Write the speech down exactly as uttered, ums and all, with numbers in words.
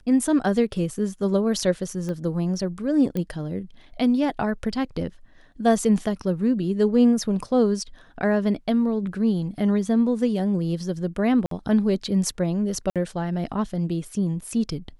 In some other cases, the lower surfaces of the wings are brilliantly colored and yet are protective. Thus, in Thecla ruby, the wings, when closed, are of an emerald green and resemble the young leaves of the bramble on which, in spring, this butterfly may often be seen seated.